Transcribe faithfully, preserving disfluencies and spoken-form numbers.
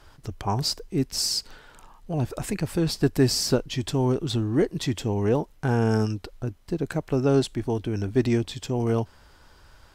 the past. It's well, I've, I think I first did this uh, tutorial. It was a written tutorial, and I did a couple of those before doing a video tutorial.